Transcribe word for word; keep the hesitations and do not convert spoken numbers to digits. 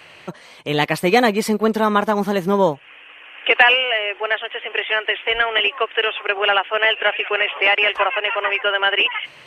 En la Castellana, allí se encuentra Marta González Novo. ¿Qué tal? Eh, buenas noches, impresionante escena. Un helicóptero sobrevuela la zona, el tráfico en este área, el corazón económico de Madrid.